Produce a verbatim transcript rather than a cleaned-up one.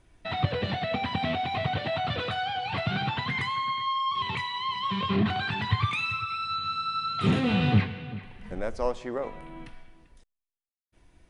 And that's all she wrote.